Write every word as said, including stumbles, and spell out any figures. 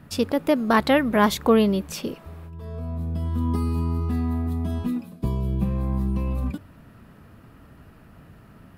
সেটাতে butter brush করে নিচ্ছি।